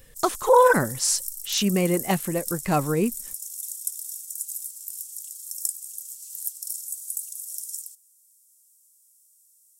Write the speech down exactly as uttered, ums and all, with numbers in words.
Of course. She made an effort at recovery.